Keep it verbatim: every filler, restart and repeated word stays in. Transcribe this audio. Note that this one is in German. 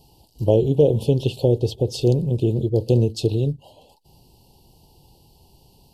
Bei Überempfindlichkeit des Patienten gegenüber Penicillin